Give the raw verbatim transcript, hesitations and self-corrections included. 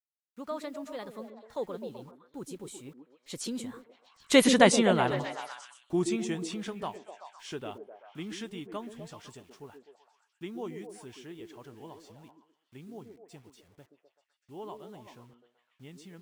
如高山中吹来的风，透过了密林，不疾不徐。是清玄啊！这次是带新人来了吗？古清玄轻声道：“是的，林师弟刚从小世界里出来。”林墨雨此时也朝着罗老行礼。林墨雨见过前辈。罗老嗯了一声，年轻人